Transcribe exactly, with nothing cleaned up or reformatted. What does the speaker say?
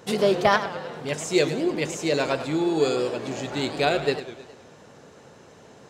Judaica. Merci à vous, merci à la radio, euh, Radio Judaica d'être